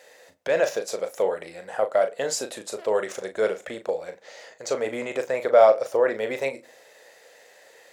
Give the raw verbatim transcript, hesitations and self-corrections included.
benefits of authority and how God institutes authority for the good of people. And, and so maybe you need to think about authority. Maybe think